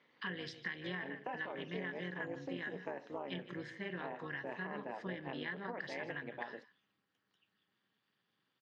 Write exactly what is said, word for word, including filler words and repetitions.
Al estallar la Primera Guerra Mundial, el crucero acorazado fue enviado a Casablanca.